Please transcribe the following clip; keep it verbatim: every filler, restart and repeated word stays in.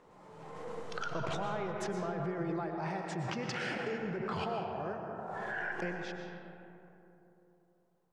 apply it to my very life. I had to get in the car and